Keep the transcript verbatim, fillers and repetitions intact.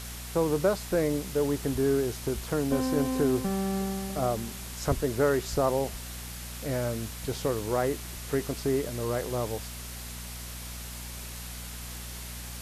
So the best thing that we can do is to turn this into um, something very subtle and just sort of right frequency and the right levels.